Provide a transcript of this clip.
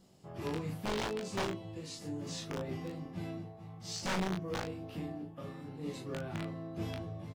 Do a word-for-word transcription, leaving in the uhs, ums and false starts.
Oh, it feels like pistons scraping, steam breaking on his brow.